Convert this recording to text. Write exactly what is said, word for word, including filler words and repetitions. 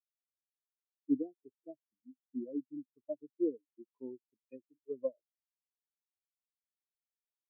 Without discussion, the agent's prophetic words would cause perpetual revolt.